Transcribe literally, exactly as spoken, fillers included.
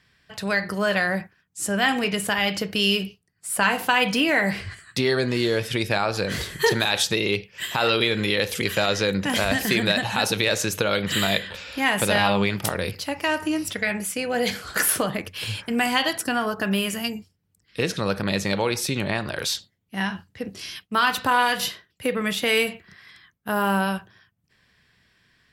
to wear glitter. So then we decided to be sci-fi deer. Deer in the year three thousand to match the Halloween in the year three thousand uh, theme that House of Yes is throwing tonight yeah, for so their Halloween party. Check out the Instagram to see what it looks like. In my head, it's going to look amazing. It is going to look amazing. I've already seen your antlers. Yeah. Mod Podge, paper mache, uh,